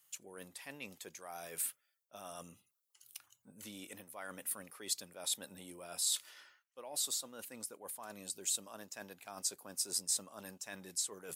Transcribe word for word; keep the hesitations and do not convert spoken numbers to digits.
were intending to drive um, the an environment for increased investment in the U S, but also some of the things that we're finding is there's some unintended consequences and some unintended sort of